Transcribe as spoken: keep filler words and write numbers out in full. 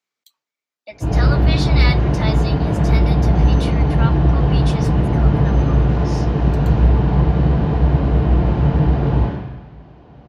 Its television advertising has tended to feature tropical beaches with coconut palms.